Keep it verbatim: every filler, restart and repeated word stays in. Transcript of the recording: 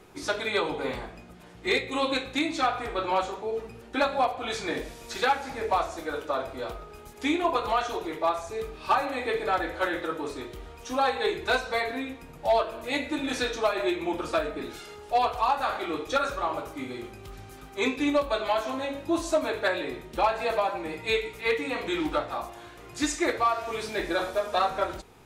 सक्रिय हो गए हैं। एक गिरोह के तीन शातिर बदमाशों को पिलखवा पुलिस ने छिजारची के पास से गिरफ्तार किया। तीनों बदमाशों के पास से हाईवे के किनारे खड़े ट्रकों से चुराई गई दस बैटरी और एक दिल्ली से चुराई गई मोटरसाइकिल और आधा किलो चरस बरामद की गई। इन तीनों बदमाशों ने कुछ समय पहले गाजियाबाद में एक एटीएम भी लूटा था, जिसके बाद पुलिस ने गिरफ्तार कर